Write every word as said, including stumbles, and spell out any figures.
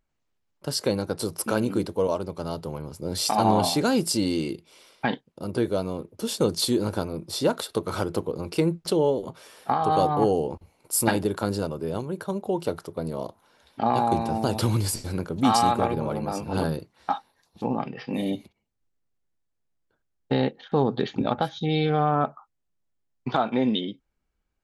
確かになんかちょっと使いにくいうん。ところはあるのかなと思います。あの、しあの市あ街地、あ、はい。あのというか、あの、都市の中、なんかあの、市役所とかがあるところ、あの県庁とかあをつあ、はい。ないでる感じなので、あんまり観光客とかには役に立たないとあ思うんですよ。なんかビーチあ、ああ、に行くだけでなるほど、もあります。なるほど。はい。あ、そうなんですね。で、そうですね。私は、まあ、年に